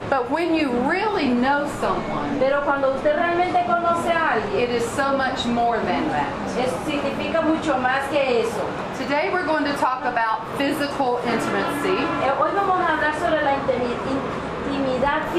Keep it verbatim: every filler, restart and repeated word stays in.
But when you really know someone, pero cuando usted realmente conoce a alguien, it is so much more than that. Es, significa mucho más que eso. Today we're going to talk about physical intimacy. Hoy vamos a hablar sobre la intimidad